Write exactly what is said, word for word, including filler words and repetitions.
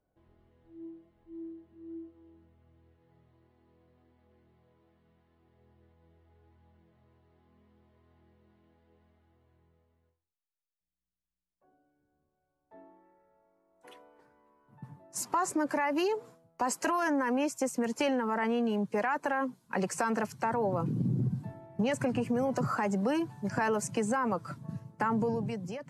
Спас на Крови построен на месте смертельного ранения императора Александра второго. В нескольких минутах ходьбы Михайловский замок. Там был убит дед